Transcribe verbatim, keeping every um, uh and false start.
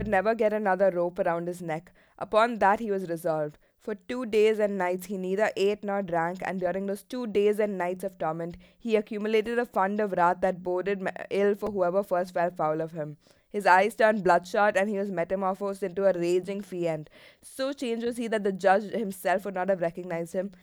would never get another rope around his neck. Upon that he was resolved. For two days and nights he neither ate nor drank, and during those two days and nights of torment he accumulated a fund of wrath that boded ill for whoever first fell foul of him. His eyes turned bloodshot, and he was metamorphosed into a raging fiend. So changed was he that the judge himself would not have recognized him.